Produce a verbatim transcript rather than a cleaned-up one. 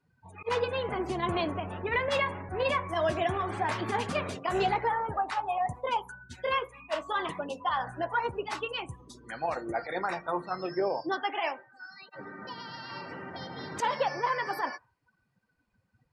Se la llené intencionalmente. Y ahora mira, mira, la volvieron a usar. ¿Y sabes qué? Cambié la clave del Wi-Fi de tres, tres personas conectadas. ¿Me puedes explicar quién es? Mi amor, la crema la estaba usando yo. No te creo. ¿Sabes qué? Déjame pasar.